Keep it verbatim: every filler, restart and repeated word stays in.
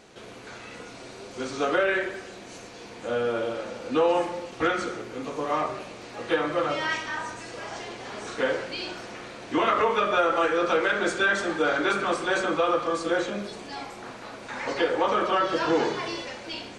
This is a very uh, known principle in the Quran. Okay, I'm gonna. May I ask you a question? Okay. You want to prove that, the, that I made mistakes in, the, in this translation and the other translation? No. Okay, what are you trying to prove?